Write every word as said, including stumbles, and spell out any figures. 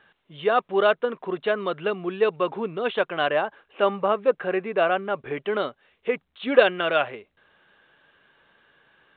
या पुरातन खुर्च्यांमधलं मूल्य बघू न शकणाऱ्या संभाव्य खरेदीदारांना भेटणं हे चीड आणणारं आहे.